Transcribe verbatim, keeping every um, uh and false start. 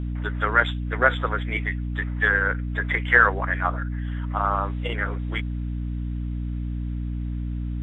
the, the rest the rest of us need to, to, to, to take care of one another. Um, you know, we